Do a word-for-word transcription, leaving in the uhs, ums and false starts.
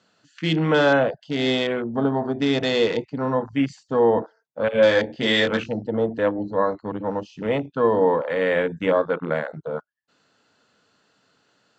Film che volevo vedere e che non ho visto, eh, che recentemente ha avuto anche un riconoscimento, è The Otherland.